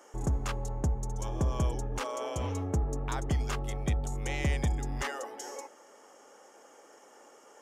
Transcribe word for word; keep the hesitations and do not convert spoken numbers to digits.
Whoa, whoa. I be looking at the man in the mirror.